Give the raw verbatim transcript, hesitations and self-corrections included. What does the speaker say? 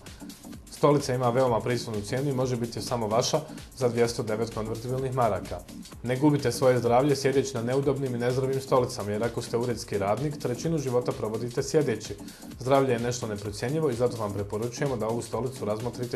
Stolica ima veoma pristojnu cijenu i može biti samo vaša za dvjesto devet konvertibilnih maraka. Ne gubite svoje zdravlje sjedeći na neudobnim i nezdravim stolicama, jer ako ste uredski radnik, trećinu života provodite sjedeći. Zdravlje je nešto neprocjenjivo i zato vam preporučujemo da ovu stolicu razmotrite